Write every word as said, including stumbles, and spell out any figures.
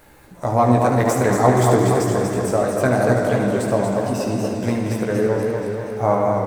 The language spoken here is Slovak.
A hlavne ten extrém, augustový extrém, keď sa aj cena elektriny dostala na tisíc, plyn vystrelil a